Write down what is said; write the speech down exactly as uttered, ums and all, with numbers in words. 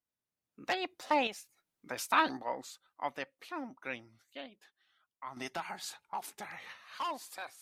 They placed the symbols of the Pilgrims' Gate on the doors of their houses.